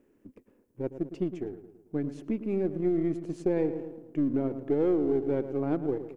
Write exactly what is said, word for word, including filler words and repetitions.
But the teacher, when speaking of you, used to say, "Do not go with that lampwick."